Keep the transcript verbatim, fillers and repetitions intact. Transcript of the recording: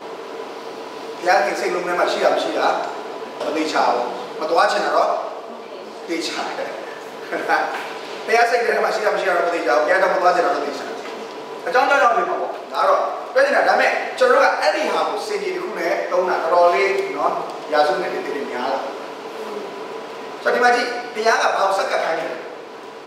Kaya kung sino may masiyam siya, pati chow, matuwa siya na ro? Di siya. Kaya sa hindi na masiyam siya pati chow, kaya na matuwa siya na pati siya. At yung dalawa mo po, naro. Pwede na dami. Charo ka, edi ha po, sinji di ko na, ito na, karoli, no? Yasun na dito din niya. So di ba, di, di nga ka, bawag sa kakanin.